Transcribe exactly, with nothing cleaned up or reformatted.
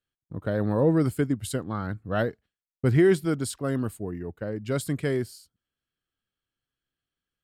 okay? And we're over the fifty percent line, right? But here's the disclaimer for you, okay? Just in case